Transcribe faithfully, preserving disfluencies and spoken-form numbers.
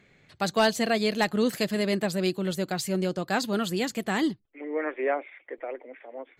Pascual Serrayer La Cruz, jefe de ventas de vehículos de ocasión de Autocars. Buenos días, ¿qué tal? Muy buenos días, ¿qué tal? ¿Cómo estamos?